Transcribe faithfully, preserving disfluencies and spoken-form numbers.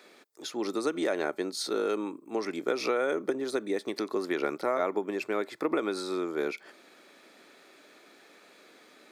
służy do zabijania, więc y, możliwe, że będziesz zabijać nie tylko zwierzęta, albo będziesz miał jakieś problemy z, wiesz,